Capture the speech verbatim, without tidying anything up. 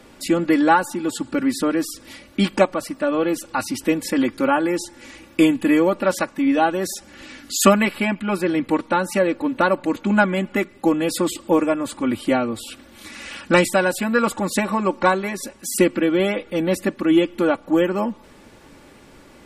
de las y los supervisores y capacitadores asistentes electorales, entre otras actividades, son ejemplos de la importancia de contar oportunamente con esos órganos colegiados. La instalación de los consejos locales se prevé en este proyecto de acuerdo